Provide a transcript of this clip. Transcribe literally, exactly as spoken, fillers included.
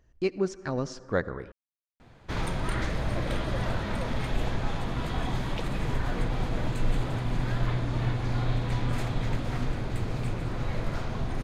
It was Alice Gregory.